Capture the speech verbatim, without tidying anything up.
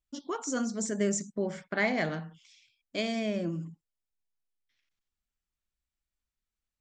Quantos anos você deu esse puff para ela? É,